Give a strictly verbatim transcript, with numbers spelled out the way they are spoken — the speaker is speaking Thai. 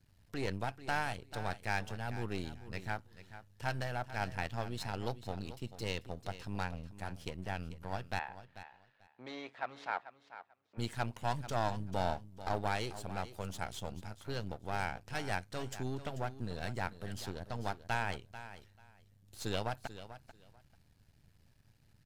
เปลี่ยนวัดใต้จังหวัดกาญจนบุรีนะครับท่านได้รับการถ่ายทอดวิชาลบผงอิทธิเจผงปัทมังการเขียนยันร้อยแปดมีคำศัพท์มีคำคล้องจองบอกเอาไว้สำหรับคนสะสมพระเครื่องบอกว่าถ้าอยากเจ้าชู้ต้องวัดเหนืออยากเป็นเสือต้องวัดใต้เสือวัด